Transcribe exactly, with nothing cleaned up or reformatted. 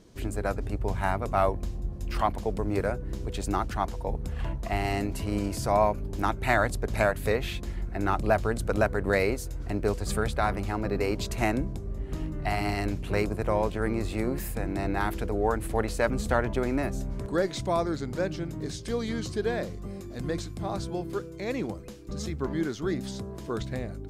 that other people have about tropical Bermuda, which is not tropical, and he saw not parrots but parrotfish, and not leopards but leopard rays, and built his first diving helmet at age ten, and played with it all during his youth, and then after the war in forty-seven started doing this. Greg's father's invention is still used today and makes it possible for anyone to see Bermuda's reefs firsthand.